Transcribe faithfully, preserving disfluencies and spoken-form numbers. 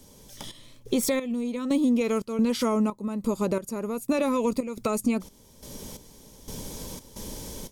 Իսրայելն ու Իրանը հինգերորդ օրն է շարունակում են փոխադարձ հարվածները հաղորդելով տասնյակ